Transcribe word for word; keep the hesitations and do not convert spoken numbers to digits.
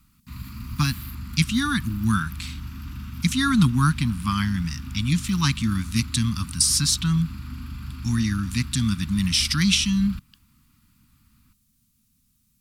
But if you're at work, if you're in the work environment and you feel like you're a victim of the system, or you're a victim of administration,